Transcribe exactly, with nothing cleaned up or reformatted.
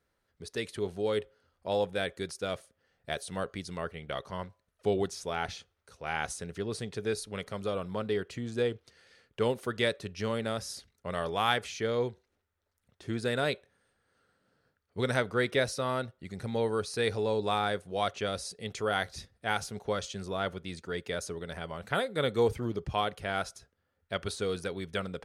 Mistakes to avoid, all of that good stuff at smartpizzamarketing.com forward slash class. And if you're listening to this when it comes out on Monday or Tuesday, don't forget to join us on our live show Tuesday night. We're going to have great guests on. You can come over, say hello live, watch us, interact, ask some questions live with these great guests that we're going to have on. Kind of going to go through the podcast episodes that we've done in the